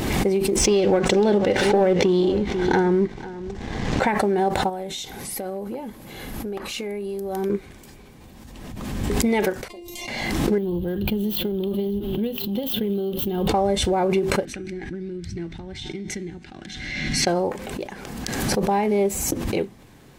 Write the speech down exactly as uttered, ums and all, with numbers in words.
As you can see, it worked a little bit for the um, crackle nail polish. So yeah, make sure you um, never put remover, because this removes this removes nail polish. Why would you put something that removes nail polish into nail polish? So yeah, so buy this. It